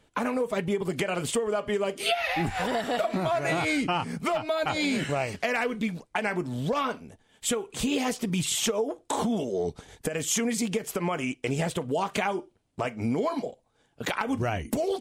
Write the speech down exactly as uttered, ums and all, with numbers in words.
I don't know if I'd be able to get out of the store without being like, yeah, the money, the money. Right. And I would be, and I would run. So he has to be so cool that as soon as he gets the money and he has to walk out like normal, like I would right. bolt